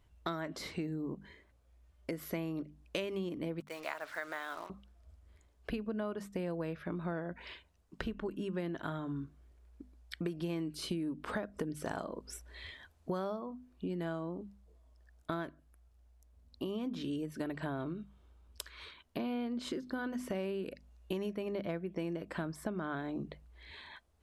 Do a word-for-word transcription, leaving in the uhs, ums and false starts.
aunt who is saying any and everything out of her mouth. People know to stay away from her. People even um, begin to prep themselves. Well, you know, Aunt Angie is going to come and she's going to say anything and everything that comes to mind.